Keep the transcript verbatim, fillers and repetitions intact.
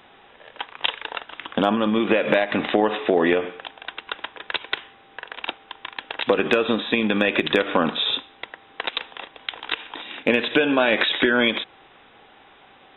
And I'm going to move that back and forth for you. But it doesn't seem to make a difference. And it's been my experience